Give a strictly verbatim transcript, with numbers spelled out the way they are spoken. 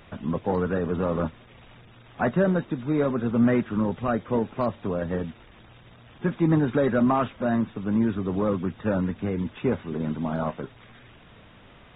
before the day was over. I turned Mister Dupuy over to the matron who applied cold cloth to her head. Fifty minutes later, Marshbanks of the News of the World returned and came cheerfully into my office.